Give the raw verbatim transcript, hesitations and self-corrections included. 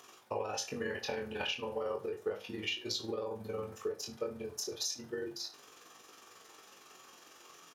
Alaska Maritime National Wildlife Refuge is well known for its abundance of seabirds.